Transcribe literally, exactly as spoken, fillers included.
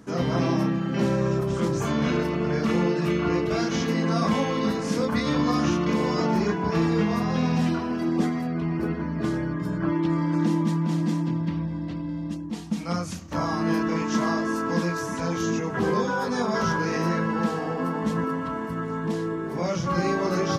Щоб серед пригоди при першій нагоді собі влаштувати пива. Настане той час, коли все, що було, неважливо. Важливо лиш